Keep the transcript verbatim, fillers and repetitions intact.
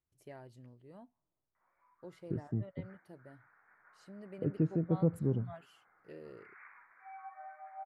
ihtiyacın oluyor. O şeyler de Kesinlikle. önemli tabii. Şimdi Ya benim bir kesinlikle toplantım katılıyorum. var. Ee,